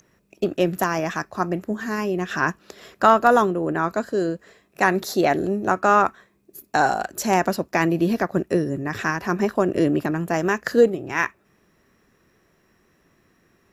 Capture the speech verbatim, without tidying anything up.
อิ่มเอมใจอะค่ะความเป็นผู้ให้นะคะก็ก็ลองดูเนาะก็คือการเขียนแล้วก็แชร์ประสบการณ์ดีๆให้กับคนอื่นนะคะทำให้คนอื่นมีกำลังใจมากขึ้นอย่างเงี้ย